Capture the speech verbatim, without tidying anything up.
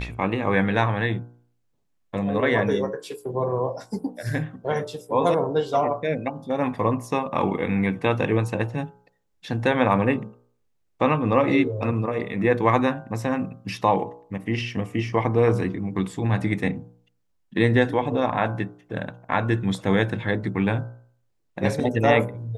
يكشف عليها او يعمل لها عمليه. فلما دور ايوه بقى يعني. يروح يكشف بره بقى. راح يكشف هو بره مالناش راحت دعوه. فعلا راحت فعلا فرنسا او انجلترا تقريبا ساعتها عشان تعمل عمليه. فانا من رايي انا ايوه من رايي ان ديت واحده مثلا مش تعور، مفيش مفيش واحده زي ام كلثوم هتيجي تاني، لان ديت واحده عدت عدت مستويات الحاجات دي كلها. انا يا ابني سمعت انت ان تعرف هي.